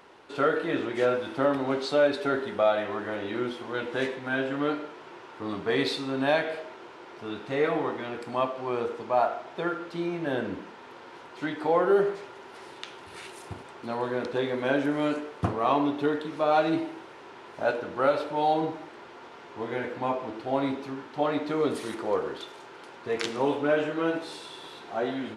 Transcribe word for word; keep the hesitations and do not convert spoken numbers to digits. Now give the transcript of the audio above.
Turkey is we got to determine which size turkey body we're going to use. So we're going to take the measurement from the base of the neck to the tail. We're going to come up with about thirteen and three quarter. Now we're going to take a measurement around the turkey body at the breastbone. We're going to come up with twenty-two and three quarters. Taking those measurements, I use